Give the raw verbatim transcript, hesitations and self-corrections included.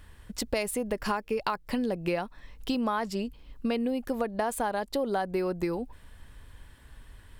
ਚ ਪੈਸੇ ਦਿਖਾ ਕੇ ਆਖਣ ਲੱਗਿਆ ਕੀ ਮਾਂ ਜੀ, ਮੈਨੂੰ ਇੱਕ ਵੱਡਾ ਸਾਰਾ ਝੋਲਾ ਦਿਓ ਦਿਓ.